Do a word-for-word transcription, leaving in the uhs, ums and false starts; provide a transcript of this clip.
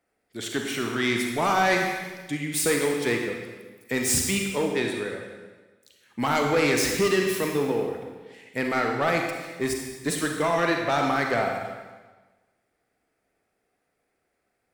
The scripture reads, "Why do you say, O Jacob, and speak, O Israel? My way is hidden from the Lord, and my right is disregarded by my God.